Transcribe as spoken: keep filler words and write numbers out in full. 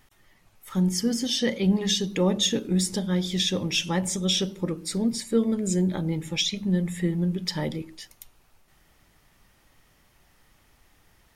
Französische, englische, deutsche, österreichische und schweizerische Produktionsfirmen sind an den verschiedenen Filmen beteiligt.